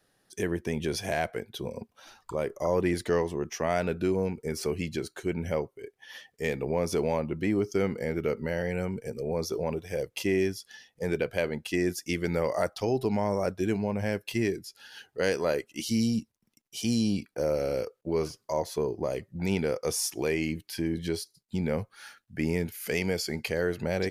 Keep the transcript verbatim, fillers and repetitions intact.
everything just happened to him. Like all these girls were trying to do him, and so he just couldn't help it. And the ones that wanted to be with him ended up marrying him, and the ones that wanted to have kids ended up having kids, even though I told them all I didn't want to have kids, right? Like he he uh was also, like Nina, a slave to just, you know, being famous and charismatic